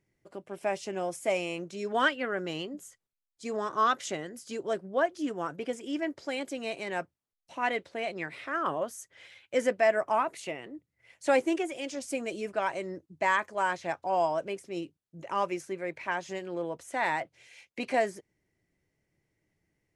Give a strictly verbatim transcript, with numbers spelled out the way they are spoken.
medical professional saying, do you want your remains? Do you want options? Do you like, what do you want? Because even planting it in a potted plant in your house is a better option. So I think it's interesting that you've gotten backlash at all. It makes me obviously very passionate and a little upset because